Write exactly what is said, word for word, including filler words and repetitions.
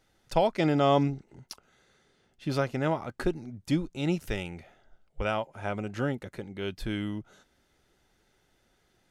talking, and um, she was like, you know, I couldn't do anything without having a drink. I couldn't go to